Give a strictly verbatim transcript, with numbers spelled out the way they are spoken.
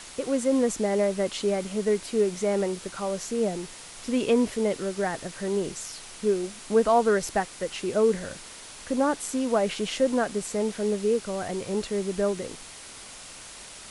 It was in this manner that she had hitherto examined the Colosseum, to the infinite regret of her niece, who, with all the respect that she owed her, could not see why she should not descend from the vehicle and enter the building.